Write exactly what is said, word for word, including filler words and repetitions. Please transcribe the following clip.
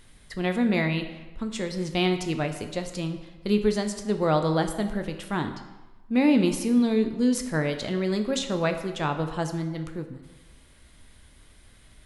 So whenever Mary punctures his vanity by suggesting that he presents to the world a less than perfect front, Mary may soon lo- lose courage and relinquish her wifely job of husband improvement.